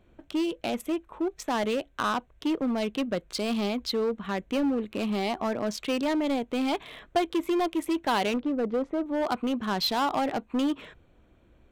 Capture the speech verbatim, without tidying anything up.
कि ऐसे खूब सारे आपकी उम्र के बच्चे हैं जो भारतीय मूल के हैं और ऑस्ट्रेलिया में रहते हैं, पर किसी न किसी कारण की वजह से वो अपनी भाषा और अपनी